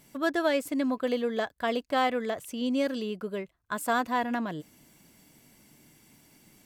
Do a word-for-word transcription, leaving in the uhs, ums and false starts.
അറുപത് വയസ്സിന് മുകളിലുള്ള കളിക്കാരുള്ള സീനിയർ ലീഗുകൾ അസാധാരണമല്ല.